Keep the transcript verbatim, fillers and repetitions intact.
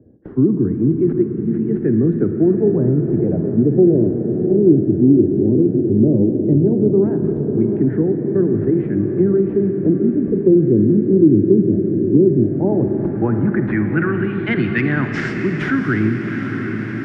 TruGreen is the easiest and most affordable way to get a beautiful lawn. All we have to do is water, to mow, and they'll do the rest. Weed control, fertilization, aeration, and even some things that might not even think of. We'll do all of it. While you could do literally anything else with TruGreen.